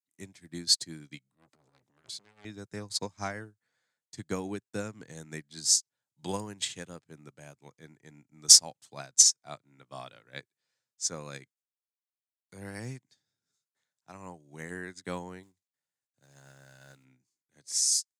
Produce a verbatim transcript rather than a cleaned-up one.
introduced to the group of like mercenaries that they also hire to go with them, and they just blowing shit up in the bad in, in in the salt flats out in Nevada, right? So like, all right, I don't know where it's going, and it's